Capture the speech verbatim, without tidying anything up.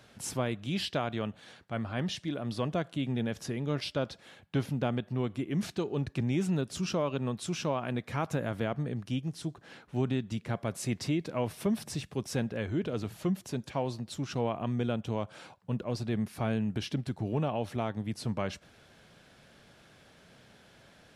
zwei G Stadion. Beim Heimspiel am Sonntag gegen den F C Ingolstadt dürfen damit nur geimpfte und genesene Zuschauerinnen und Zuschauer eine Karte erwerben. Im Gegenzug wurde die Kapazität auf fünfzig Prozent erhöht, also fünfzehntausend Zuschauer am Millerntor, und außerdem fallen bestimmte Corona-Auflagen wie zum Beispiel